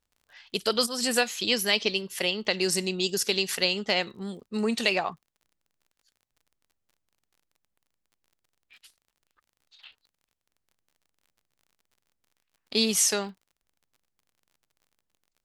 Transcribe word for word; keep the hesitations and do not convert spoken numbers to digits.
E todos os desafios, né, que ele enfrenta ali, os inimigos que ele enfrenta, é mu- muito legal. Isso.